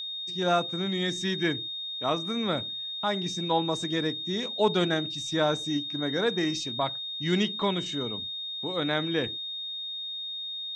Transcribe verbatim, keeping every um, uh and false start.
teşkilatının üyesiydin. Yazdın mı? Hangisinin olması gerektiği o dönemki siyasi iklime göre değişir. Bak, unik konuşuyorum. Bu önemli.